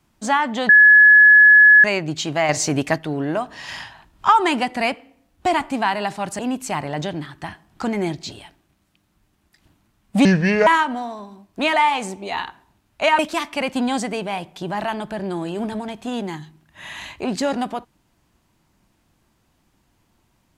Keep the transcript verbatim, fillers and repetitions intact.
Saggio di tredici versi di Catullo, omega tre per attivare la forza e iniziare la giornata con energia. Viviamo, mia lesbia, e le chiacchiere tignose dei vecchi varranno per noi una monetina. Il giorno pot-